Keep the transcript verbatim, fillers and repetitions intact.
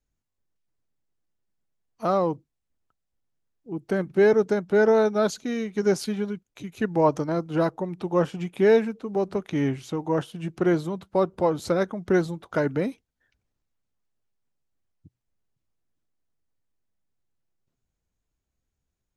Ah, o, o tempero, o tempero é nós que, que decide do que, que bota, né? Já como tu gosta de queijo, tu botou queijo. Se eu gosto de presunto, pode, pode. Será que um presunto cai bem?